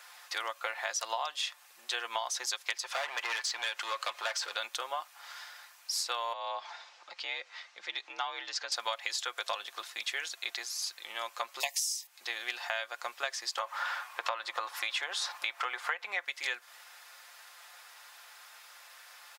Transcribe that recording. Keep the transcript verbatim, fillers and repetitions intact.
The worker has a large dermosis of calcified material similar to a complex odontoma. So, okay, if we now we'll discuss about histopathological features. It is, you know, complex. It will have a complex histopathological features. The proliferating epithelial